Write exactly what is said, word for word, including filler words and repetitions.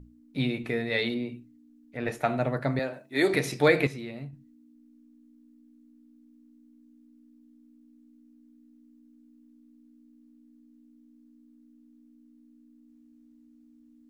y que de ahí el estándar va a cambiar. Yo digo que sí, puede que sí, ¿eh?